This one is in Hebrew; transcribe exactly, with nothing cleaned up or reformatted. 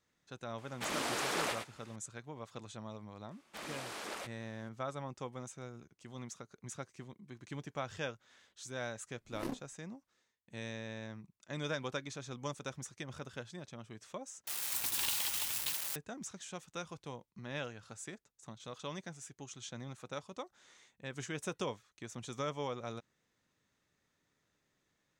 שאתה עובד על משחק בצפר ואף אחד לא משחק בו ואף אחד לא שמע עליו מעולם. כן. ואז אמרנו, טוב, בוא נעשה כיוון משחק, משחק בכיוון טיפה אחר, שזה האסקייפ פלאן שעשינו. היינו עדיין באותה גישה של בוא נפתח משחקים אחד אחרי השני, עד שמשהו יתפוס. הייתה משחק שאפשר לפתח אותו מהר יחסית, זאת אומרת, שעכשיו לא ניכנס לסיפור של שנים לפתח אותו, ושהוא יצא טוב, כי זאת אומרת שזה לא יבוא על...